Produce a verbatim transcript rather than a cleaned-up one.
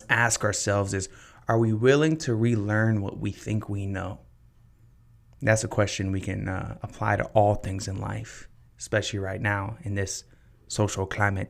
ask ourselves is, are we willing to relearn what we think we know? That's a question we can uh, apply to all things in life, especially right now in this social climate